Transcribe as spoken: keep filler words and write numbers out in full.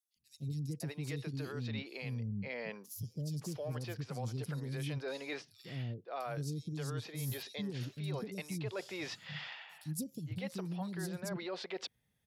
And then you get, and then you get this diversity in, in, in performances because of all the different musicians. And then you get this uh, diversity in just in field. And you get like these, you get some punkers in there, but you also get